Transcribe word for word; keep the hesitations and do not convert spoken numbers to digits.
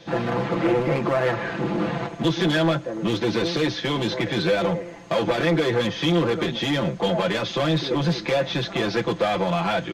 No cinema, nos dezesseis filmes que fizeram, Alvarenga e Ranchinho repetiam, com variações, os esquetes que executavam na rádio.